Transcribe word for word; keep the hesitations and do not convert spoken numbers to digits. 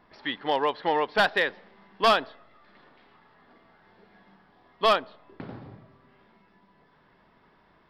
Speed. Come on, ropes. Come on, ropes. Fast hands. Lunge. Lunge.